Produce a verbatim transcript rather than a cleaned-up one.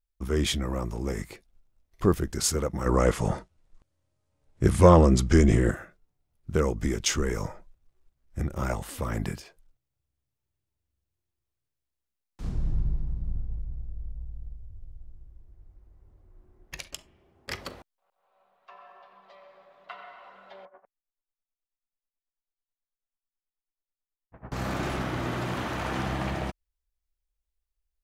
elevation around the lake. Perfect to set up my rifle. If Valen's been here, there'll be a trail, and I'll find it.